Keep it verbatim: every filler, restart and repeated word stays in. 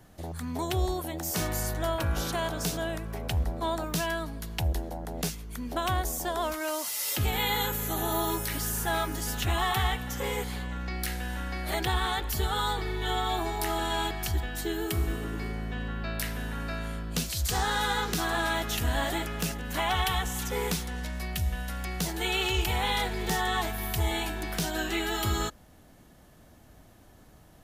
I'm moving so slow, shadows lurk all around in my sorrow. Can't focus, I'm distracted, and I don't know what to do. Each time I try to get past it, in the end I think of you.